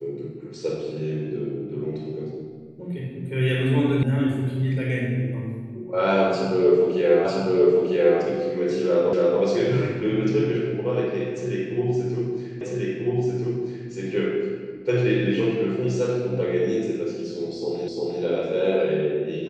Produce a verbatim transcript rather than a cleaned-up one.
de course à pied ou de de longs trucs comme ça. OK, donc heu, il y a besoin de gains, il faut qu'il y ait de la gagne-pain, quoi. Ouais, un petit peu, faut qu'il y ait un petit peu faut qu'il y ait un truc qui me motive à non parce que le le truc que je comprends pas avec les tu sais, les courses et tout tu sais, les courses et tout, c'est que, en fait, les les gens qui le font, ils savent qu'ils vont pas gagner, tu sais, parce qu'ils sont cent mille cent mille à la faire et et